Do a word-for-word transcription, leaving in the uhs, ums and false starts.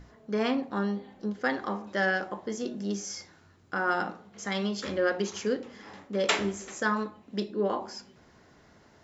then on in front of the opposite this uh, signage and the rubbish chute there is some big rocks.